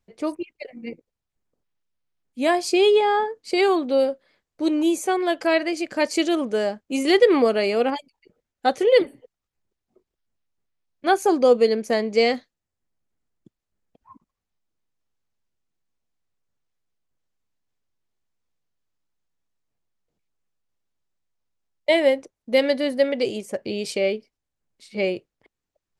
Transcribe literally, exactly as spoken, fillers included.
Çok iyi. Ya şey ya şey oldu. Bu Nisan'la kardeşi kaçırıldı. İzledin mi orayı? Orayı hatırlıyor musun? Nasıldı o bölüm sence? Evet. Demet Özdemir de iyi, iyi şey. Şey.